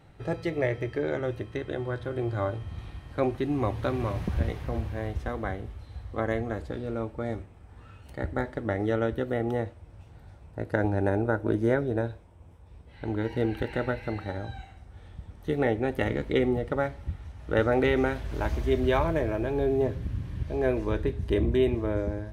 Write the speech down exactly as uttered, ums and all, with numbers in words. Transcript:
Thách chức này thì cứ alo trực tiếp em qua số điện thoại không chín một tám một hai không hai sáu bảy và đây cũng là số Zalo của em. Các bác các bạn Zalo giúp em nha. Để cần hình ảnh hoặc video gì đó em gửi thêm cho các bác tham khảo. Chiếc này nó chạy rất êm nha các bác. Về ban đêm á, là cái phim gió này là nó ngưng nha, nó ngưng vừa tiết kiệm pin vừa